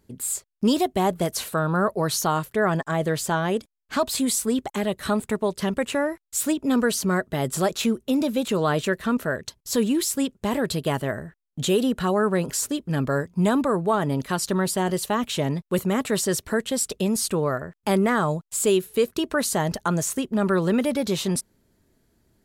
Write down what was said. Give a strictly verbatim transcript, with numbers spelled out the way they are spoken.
Need a bed that's firmer or softer on either side? Helps you sleep at a comfortable temperature? Sleep Number Smart Beds let you individualize your comfort, so you sleep better together. J D Power ranks Sleep Number number one in customer satisfaction with mattresses purchased in-store. And now, save fifty percent on the Sleep Number Limited Edition